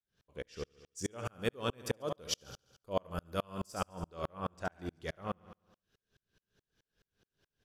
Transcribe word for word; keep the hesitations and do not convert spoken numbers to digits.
واقع شد، زیرا همه به آن اعتقاد داشتند. کارمندان، سهامداران، تحلیلگران.